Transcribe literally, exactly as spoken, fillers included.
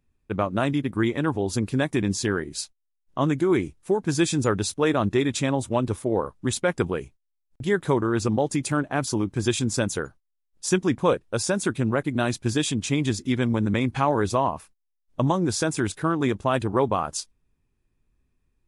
about ninety degree intervals and connected in series. On the G U I, four positions are displayed on data channels one to four, respectively. Gear Coder is a multi-turn absolute position sensor. Simply put, a sensor can recognize position changes even when the main power is off. Among the sensors currently applied to robots,